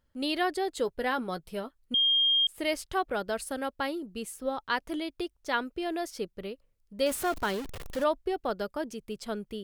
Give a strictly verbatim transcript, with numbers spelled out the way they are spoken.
ନୀରଜ ଚୋପ୍ରା ମଧ୍ୟ ଶ୍ରେଷ୍ଠ ପ୍ରଦର୍ଶନ ପାଇଁ ବିଶ୍ୱ ଆଥଲେଟିକ୍ ଚାମ୍ପିଅନଶିପ୍‌ରେ ଦେଶ ପାଇଁ ରୌପ୍ୟ ପଦକ ଜିତିଛନ୍ତି ।